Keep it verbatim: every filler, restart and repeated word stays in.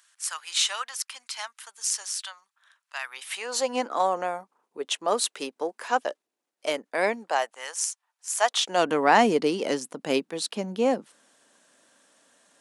So he showed his contempt for the system by refusing an honor which most people covet, and earned by this such notoriety as the papers can give.